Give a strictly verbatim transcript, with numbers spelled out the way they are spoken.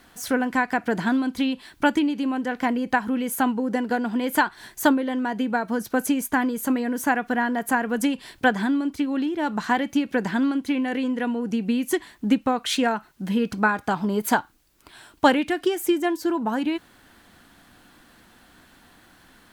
श्रीलङ्काका प्रधानमन्त्री प्रतिनिधिमण्डलका नेताहरूले सम्बोधन गर्नुहुनेछ। सम्मेलनमा दिवाभोजपछि स्थानीय समयअनुसार अपराह्न चार बजे प्रधानमन्त्री ओली र भारतीय प्रधानमन्त्री नरेन्द्र मोदी बीच द्विपक्षीय भेटवार्ता हुनेछ। पर्यटकीय सिजन सुरु भइरहे